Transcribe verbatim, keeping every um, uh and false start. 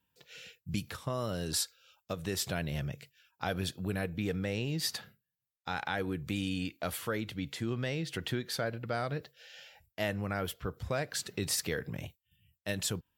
because of this dynamic. I was, when I'd be amazed, I, I would be afraid to be too amazed or too excited about it. And when I was perplexed, it scared me. And so